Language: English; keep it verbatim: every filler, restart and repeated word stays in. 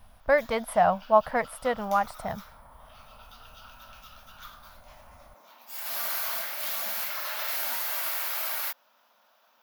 Bert did so, while Kurt stood and watched him.